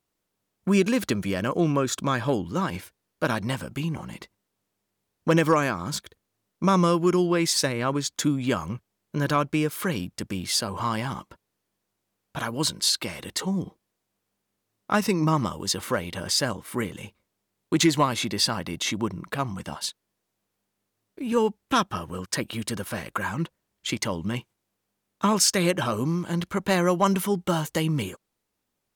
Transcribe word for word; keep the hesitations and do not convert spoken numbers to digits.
We had lived in Vienna almost my whole life, but I'd never been on it. Whenever I asked, Mama would always say I was too young and that I'd be afraid to be so high up. But I wasn't scared at all. I think Mama was afraid herself, really, which is why she decided she wouldn't come with us. "Your papa will take you to the fairground," she told me. "I'll stay at home and prepare a wonderful birthday meal."